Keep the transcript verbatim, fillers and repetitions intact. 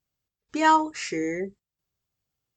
标识